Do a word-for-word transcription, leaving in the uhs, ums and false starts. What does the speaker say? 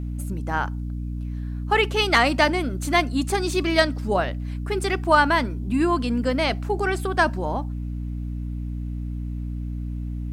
했습니다. 허리케인 아이다는 지난 이천이십일년 구월 퀸즈를 포함한 뉴욕 인근에 폭우를 쏟아부어